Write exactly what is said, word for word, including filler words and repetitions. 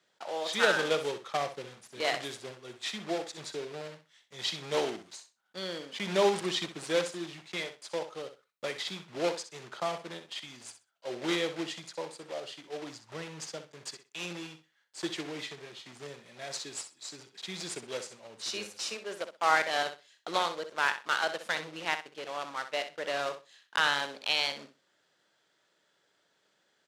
All she times. has a level of confidence that yes. you just don't like. She walks into a room and she knows. Mm. She knows what she possesses. You can't talk her like she walks in confidence. She's aware of what she talks about. She always brings something to any situation that she's in, and that's just she's, she's just a blessing altogether. She's she was a part of, along with my, my other friend who we have to get on, Marvette Brito, um, and